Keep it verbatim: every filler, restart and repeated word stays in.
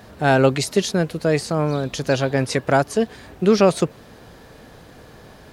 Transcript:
logistyczne tutaj są, czy też agencje pracy. Dużo osób